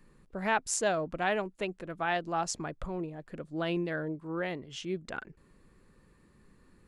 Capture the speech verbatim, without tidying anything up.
Perhaps so, but I don't think that if I had lost my pony I could have lain there and grinned as you've done.